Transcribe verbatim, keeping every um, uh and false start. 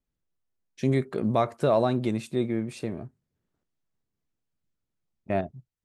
Çünkü baktığı alan genişliyor gibi bir şey mi? Yani